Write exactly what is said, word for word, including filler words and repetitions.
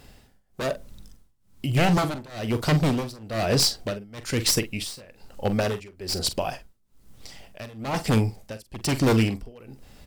But you live and die, your company lives and dies by the metrics that you set or manage your business by. And in marketing, that's particularly important